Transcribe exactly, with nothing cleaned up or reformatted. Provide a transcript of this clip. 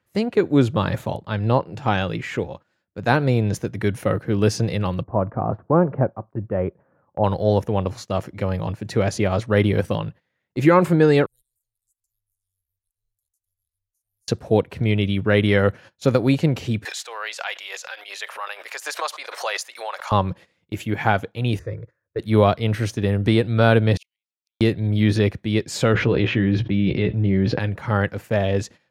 think it was my fault. I'm not entirely sure. But that means that the good folk who listen in on the podcast weren't kept up to date on all of the wonderful stuff going on for two S E R's Radiothon. If you're unfamiliar, support community radio so that we can keep stories, ideas, and music running, because this must be the place that you want to come if you have anything that you are interested in, be it murder mystery, be it music, be it social issues, be it news and current affairs.